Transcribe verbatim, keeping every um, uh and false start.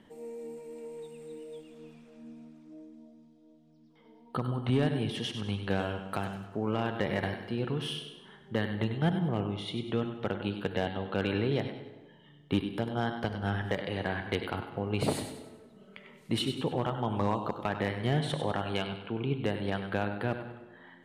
Kemudian Yesus meninggalkan pula daerah Tirus dan dengan melalui Sidon pergi ke Danau Galilea di tengah-tengah daerah Dekapolis. Di situ orang membawa kepadanya seorang yang tuli dan yang gagap,